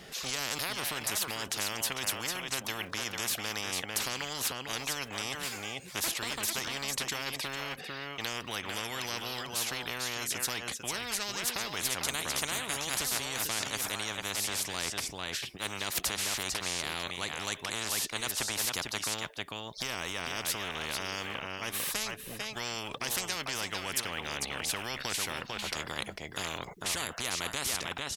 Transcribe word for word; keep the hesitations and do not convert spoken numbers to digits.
Yeah, and Haverford's a small town, so it's weird that there would be this many tunnels underneath the streets that you need to drive through. You know, like lower level street areas. It's like, where is all these highways coming from? Can I roll to see if I, if any of this is like like enough to shake me out? Like like like enough to be skeptical? Yeah, yeah, absolutely. Um, I think roll. I think that would be like a what's going on here. So roll plus sharp. Okay, great. Okay, great. Sharp. Yeah, my best. Yeah, my best.